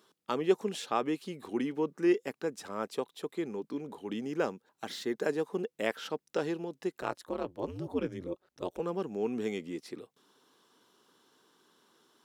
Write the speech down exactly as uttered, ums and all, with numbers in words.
আমি যখন সাবেকি ঘড়ি বদলে একটা ঝাঁ চকচকে নতুন ঘড়ি নিলাম আর সেটা যখন এক সপ্তাহের মধ্যে কাজ করা বন্ধ করে দিল, তখন আমার মন ভেঙে গিয়েছিল।